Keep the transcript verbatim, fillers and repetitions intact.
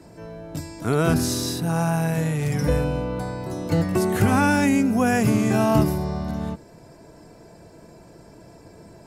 A siren is crying way off